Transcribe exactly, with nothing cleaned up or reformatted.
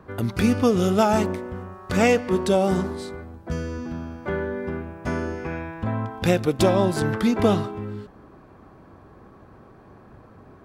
And people are like paper dolls. Paper dolls and people